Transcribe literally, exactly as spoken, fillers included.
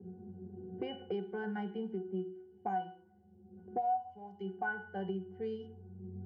fifth April nineteen fifty-five, four forty-five thirty-three